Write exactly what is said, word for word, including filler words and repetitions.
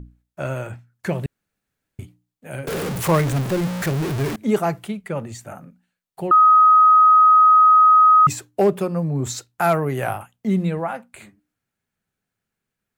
uh, Kurdistan. Uh, for example, the Iraqi Kurdistan, called this autonomous area in Iraq,